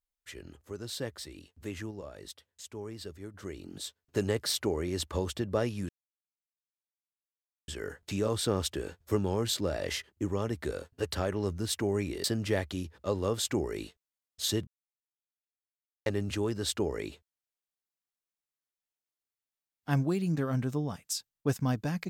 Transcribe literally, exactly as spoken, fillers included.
For the sexy, visualized stories of your dreams. The next story is posted by user Teosasta from r slash erotica. The title of the story is and Jackie, a love story. Sit and enjoy the story. I'm waiting there under the lights, with my back